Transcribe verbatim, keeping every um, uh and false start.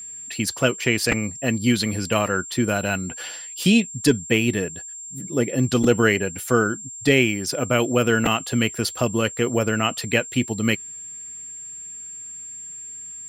he's clout chasing and using his daughter to that end. He debated like and deliberated for days about whether or not to make this public, whether or not to get people to make